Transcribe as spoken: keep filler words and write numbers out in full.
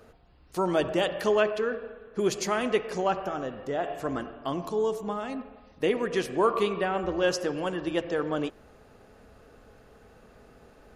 From a debt collector who was trying to collect on a debt from an uncle of mine. They were just working down the list and wanted to get their money.